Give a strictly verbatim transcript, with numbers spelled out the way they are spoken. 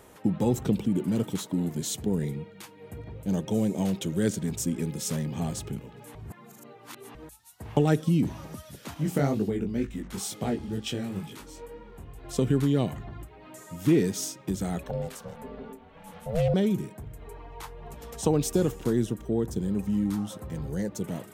who both completed medical school this spring and are going on to residency in the same hospital. Like you, you found a way to make it despite your challenges. So here we are. This is our commencement. We made it. So instead of praise reports and interviews and rants about